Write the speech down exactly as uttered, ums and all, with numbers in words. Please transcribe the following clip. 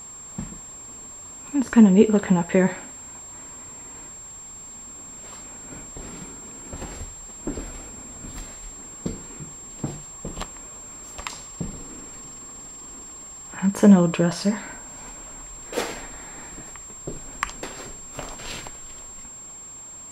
It's kind of neat looking up here. That's an old dresser.